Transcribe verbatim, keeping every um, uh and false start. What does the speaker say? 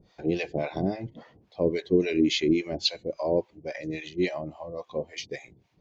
تغییر فرهنگ تا به طور ریشه‌ای مصرف آب و انرژی آنها را کاهش دهیم.